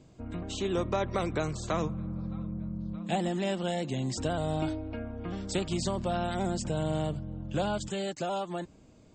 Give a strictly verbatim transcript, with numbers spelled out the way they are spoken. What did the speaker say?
She le Batman gangsta. Elle aime les vrais gangsters, ceux qui sont pas instables. Love street, love money.